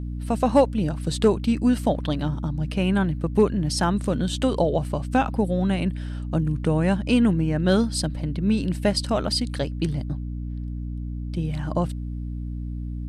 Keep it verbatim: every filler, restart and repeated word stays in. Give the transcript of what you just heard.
For forhåbentlig at forstå de udfordringer, amerikanerne på bunden af samfundet stod over for før coronaen, og nu døjer endnu mere med, som pandemien fastholder sit greb i landet. Det er ofte